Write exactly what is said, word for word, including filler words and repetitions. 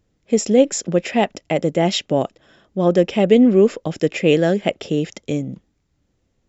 his legs were trapped at the dashboard while the cabin roof of the trailer had caved in